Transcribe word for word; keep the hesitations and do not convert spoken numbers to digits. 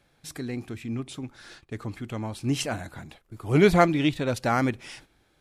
Das Gelenk durch die Nutzung der Computermaus nicht anerkannt. Begründet haben die Richter das damit,